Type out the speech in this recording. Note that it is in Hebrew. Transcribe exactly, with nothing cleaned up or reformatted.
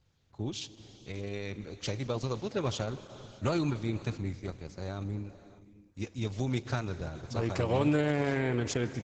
כוש. כשהייתי בארצות הברית למשל, לא היו מביאים טף מאתיופיה, זה היה מין יבוא מקנדה. בעיקרון ממשלת